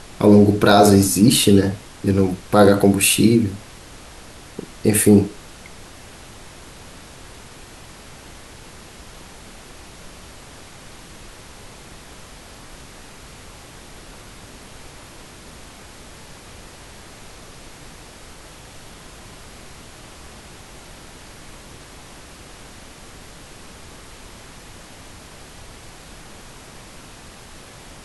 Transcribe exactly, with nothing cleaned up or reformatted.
a longo prazo existe, né? De não pagar combustível, enfim.